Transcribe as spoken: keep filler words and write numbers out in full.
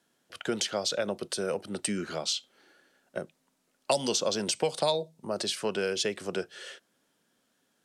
op het kunstgras en op het, uh, op het natuurgras. Uh, anders als in de sporthal, maar het is voor de, zeker voor de